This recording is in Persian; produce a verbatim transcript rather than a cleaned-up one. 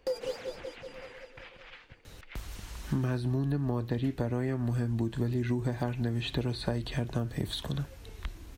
مضمون مادری برایم مهم بود ولی روح هر نوشته را سعی کردم حفظ کنم.